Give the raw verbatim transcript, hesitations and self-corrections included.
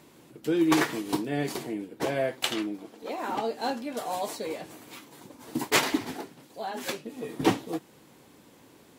the booty, painting the neck, painting the back, painting the... Yeah, I'll, I'll give it all to you. Gladly.